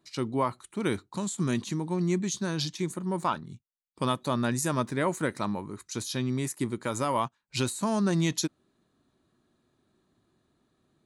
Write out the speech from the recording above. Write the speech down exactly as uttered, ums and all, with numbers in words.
w szczegółach których konsumenci mogą nie być należycie informowani. Ponadto analiza materiałów reklamowych w przestrzeni miejskiej wykazała, że są one nieczytelne.